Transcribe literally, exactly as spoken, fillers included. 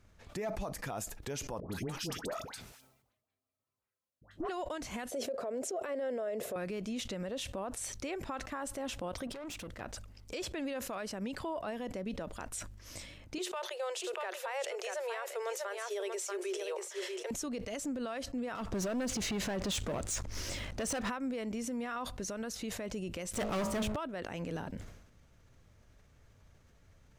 Der Podcast der Sportregion Stuttgart. Hallo und herzlich willkommen zu einer neuen Folge Die Stimme des Sports, dem Podcast der Sportregion Stuttgart. Ich bin wieder für euch am Mikro, eure Debbie Dobratz. Die Sportregion Stuttgart feiert in diesem Jahr fünfundzwanzigjähriges Jubiläum. Im Zuge dessen beleuchten wir auch besonders die Vielfalt des Sports. Deshalb haben wir in diesem Jahr auch besonders vielfältige Gäste aus der Sportwelt eingeladen.